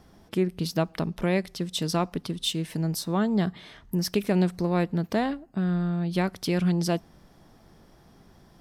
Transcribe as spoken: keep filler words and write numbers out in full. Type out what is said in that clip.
кількість да, там, проєктів, чи запитів, чи фінансування, наскільки вони впливають на те, як ті організації